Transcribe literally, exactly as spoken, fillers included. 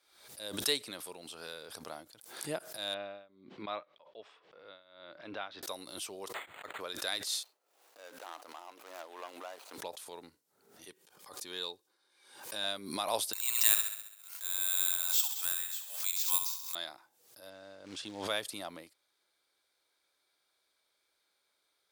uh, betekenen voor onze uh, gebruiker. Ja. Uh, maar of, uh, en daar zit dan een soort actualiteitsdatum uh, aan. Van, ja, hoe lang blijft een platform hip, actueel. Uh, maar als het interne uh, software is of iets wat, nou ja, uh, misschien wel vijftien jaar mee.